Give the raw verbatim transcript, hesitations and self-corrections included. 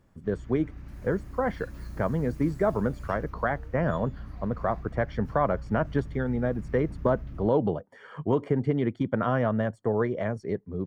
This week, there's pressure coming as these governments try to crack down on the crop protection products, not just here in the United States, but globally. We'll continue to keep an eye on that story as it moves.